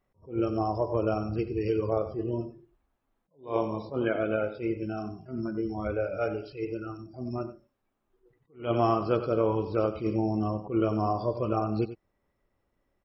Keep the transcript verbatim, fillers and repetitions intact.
كلما غفل عن ذكره الغافلون. اللهم صل على سيدنا محمد وعلى آل سيدنا محمد كلما ذكره الذاكرون وكلما غفل عن ذكره.